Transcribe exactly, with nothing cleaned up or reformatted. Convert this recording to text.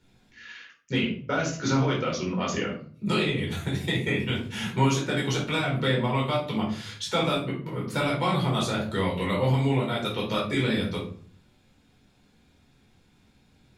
Niin, pääsitkö sä hoitaa sun asian? No ei, niin. Mä oon sitten niin se plan B, mä aloin katsomaan. Sitten tällä vanhana sähköautoilla, onhan mulla näitä tota, tilejä, to...